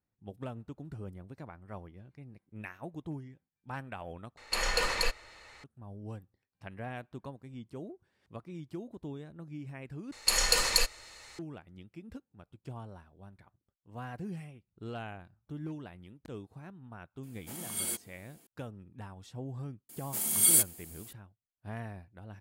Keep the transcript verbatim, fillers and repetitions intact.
Một lần tôi cũng thừa nhận với các bạn rồi á, cái não của tôi á, ban đầu nó rất mau quên. Thành ra tôi có một cái ghi chú, và cái ghi chú của tôi á, nó ghi hai thứ. Lưu lại những kiến thức mà tôi cho là quan trọng. Và thứ hai là tôi lưu lại những từ khóa mà tôi nghĩ là mình sẽ cần đào sâu hơn cho những cái lần tìm hiểu sau. À, đó là